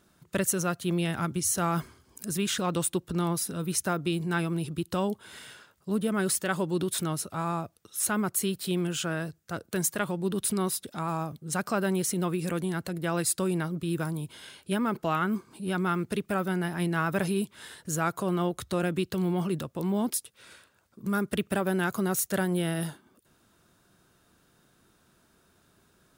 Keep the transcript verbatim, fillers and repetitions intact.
Predsazatím je, aby sa zvýšila dostupnosť výstavby nájomných bytov. Ľudia majú strach o budúcnosť a sama cítim, že ta, ten strach o budúcnosť a zakladanie si nových rodín a tak ďalej stojí na bývaní. Ja mám plán, ja mám pripravené aj návrhy zákonov, ktoré by tomu mohli dopomôcť. Mám pripravené ako na strane